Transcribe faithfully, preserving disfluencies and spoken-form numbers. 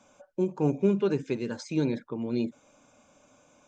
un conjunto de federaciones comunistas.